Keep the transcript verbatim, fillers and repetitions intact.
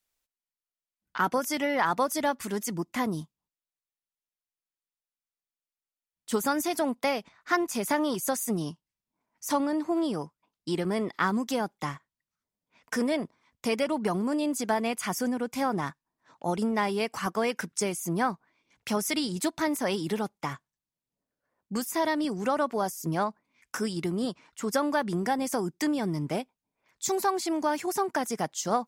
아버지를 아버지라 부르지 못하니. 조선 세종 때 한 재상이 있었으니 성은 홍이요 이름은 아무개였다. 그는 대대로 명문인 집안의 자손으로 태어나 어린 나이에 과거에 급제했으며 벼슬이 이조판서에 이르렀다. 뭇사람이 우러러 보았으며 그 이름이 조정과 민간에서 으뜸이었는데 충성심과 효성까지 갖추어